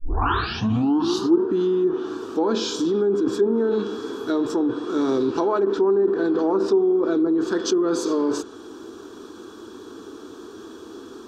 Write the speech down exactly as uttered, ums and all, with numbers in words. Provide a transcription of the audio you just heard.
would be Bosch, Siemens, Infineon um, from um, power electronic, and also uh, manufacturers of